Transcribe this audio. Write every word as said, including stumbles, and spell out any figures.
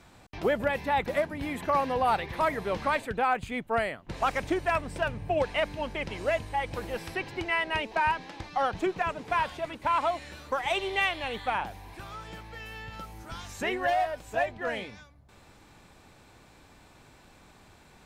We've red tagged every used car on the lot at Collierville Chrysler Dodge Jeep Ram. Like a two thousand seven Ford F one fifty red tag for just sixty-nine ninety-five, or a two thousand five Chevy Tahoe for eighty-nine ninety-five. See red, save green.